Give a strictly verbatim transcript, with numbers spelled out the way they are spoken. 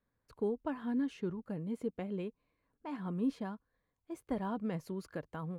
کو پڑھانا شروع کرنے سے پہلے میں ہمیشہ اضطراب محسوس کرتا ہوں۔